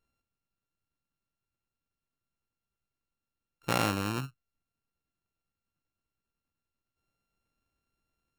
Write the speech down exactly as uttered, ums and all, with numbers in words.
Caramba.